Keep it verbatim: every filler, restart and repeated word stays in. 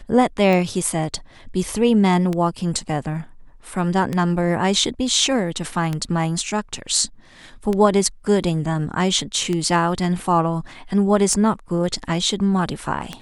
"Let there," he said, "be three men walking together. From that number I should be sure to find my instructors. For what is good in them I should choose out and follow, and what is not good I should modify."